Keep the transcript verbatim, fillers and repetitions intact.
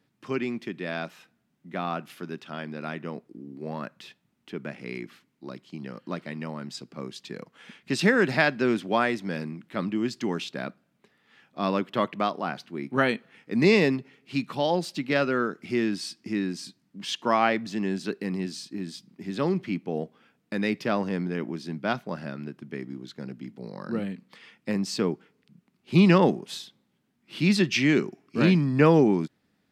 putting to death God for the time that I don't want to behave like he know, like I know I'm supposed to. Because Herod had those wise men come to his doorstep, uh, like we talked about last week. Right. And then he calls together his his scribes and his and his his his own people, and they tell him that it was in Bethlehem that the baby was going to be born. Right. And so he knows. He's a Jew. Right. He knows